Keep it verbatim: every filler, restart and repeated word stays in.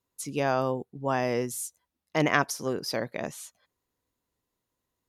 ago was an absolute circus.